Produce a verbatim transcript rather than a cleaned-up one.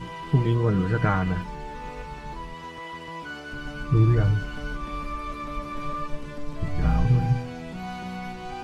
พรุ่งนี้วันราชการนะรู้หรือยังยาวด้วย